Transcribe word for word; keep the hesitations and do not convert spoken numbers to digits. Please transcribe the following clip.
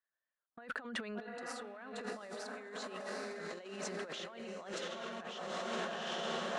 I've come to England to soar out of my obscurity and blaze into a shining light of my profession.